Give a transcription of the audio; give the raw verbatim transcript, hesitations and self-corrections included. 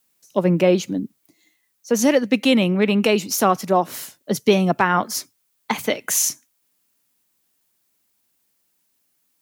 of engagement. So as I said at the beginning, really engagement started off as being about ethics.